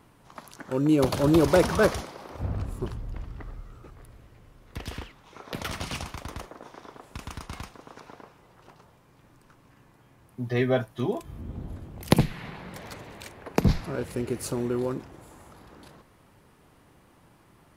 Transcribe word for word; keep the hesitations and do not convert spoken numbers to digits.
Oh Neo, oh Neo, back, back. They were two? I think it's only one.